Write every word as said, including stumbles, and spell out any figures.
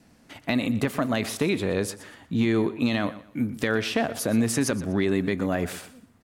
And in different life stages, you, you know, there are shifts. And this is a really big life